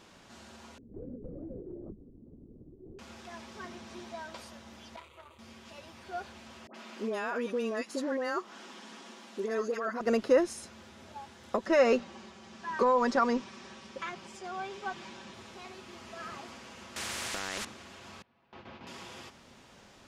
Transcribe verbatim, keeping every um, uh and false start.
Yeah, are you being nice to her now? You're gonna give her a hug and a kiss? Yeah. Okay. Go and tell me. I'm sorry, but can I be bye? Bye.